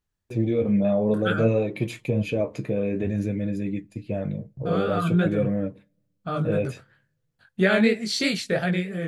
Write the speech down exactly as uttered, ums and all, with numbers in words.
Biliyorum ya, Ha, oralarda küçükken şey yaptık, e, denize menize gittik yani. ha, Oraları az çok biliyorum, anladım. evet. Anladım. Evet. Yani şey işte hani